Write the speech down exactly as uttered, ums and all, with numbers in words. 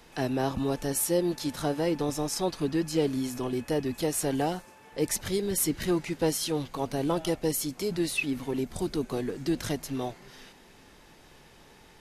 Ammar Moatassem, qui travaille dans un centre de dialyse dans l'état de Kassala, exprime ses préoccupations quant à l'incapacité de suivre les protocoles de traitement.